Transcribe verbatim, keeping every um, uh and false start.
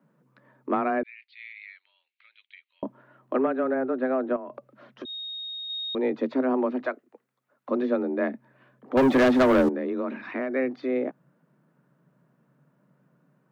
말아야 될지 뭐 그런 적도 있고 얼마 전에도 제가 저 분이 제 차를 한번 살짝 건드셨는데 보험 처리하시라고 그랬는데 이걸 해야 될지